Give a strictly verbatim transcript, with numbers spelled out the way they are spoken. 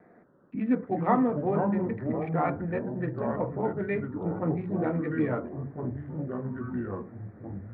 Diese Programme wurden den Mitgliedstaaten letzten Dezember vorgelegt und von diesen dann gewährt.